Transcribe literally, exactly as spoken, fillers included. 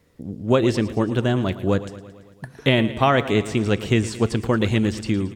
what is important to them, like what, and Parik, it seems like his, what's important to him is to